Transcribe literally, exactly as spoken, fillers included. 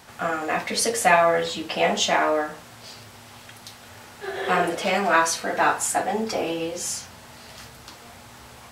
Um, after six hours, you can shower. Um, the tan lasts for about seven days.